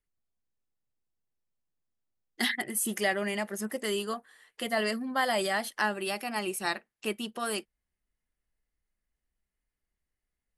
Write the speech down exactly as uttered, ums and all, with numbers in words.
Sí, claro, nena, por eso es que te digo que tal vez un balayage habría que analizar qué tipo de